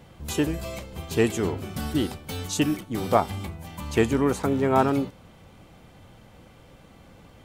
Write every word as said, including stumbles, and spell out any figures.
칠. 제주, 빛, 칠 이유다. 제주를 상징하는